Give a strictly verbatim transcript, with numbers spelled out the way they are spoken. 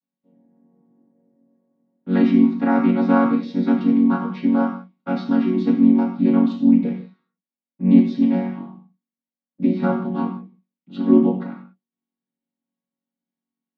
Ležím v trávě na zádech se zavřenýma očima a snažím se vnímat jenom svůj dech. Nic jiného. Dýchám pomalu, zhluboka.